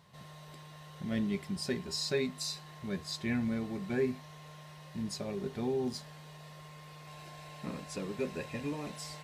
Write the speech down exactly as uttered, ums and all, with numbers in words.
I mean, you can see the seats where the steering wheel would be inside of the doors. Right, so we've got the headlights